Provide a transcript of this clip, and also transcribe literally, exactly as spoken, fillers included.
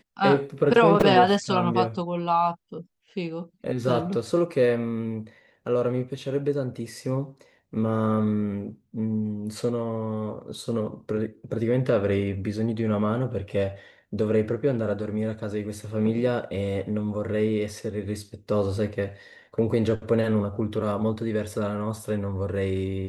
E Ah, però praticamente vabbè, lo adesso l'hanno scambia. fatto con l'app. Figo, Esatto, bello. solo che mh, allora mi piacerebbe tantissimo, ma mh, mh, sono, sono pr- praticamente avrei bisogno di una mano perché dovrei proprio andare a dormire a casa di questa famiglia e non vorrei essere irrispettoso, sai che comunque in Giappone hanno una cultura molto diversa dalla nostra e non vorrei